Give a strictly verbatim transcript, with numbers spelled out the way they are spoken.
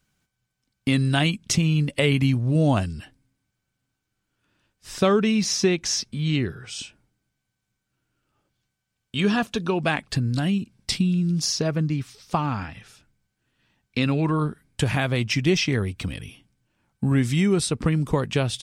in nineteen eighty-one. thirty-six years. You have to go back to nineteen seventy-five in order to have a Judiciary Committee review a Supreme Court justice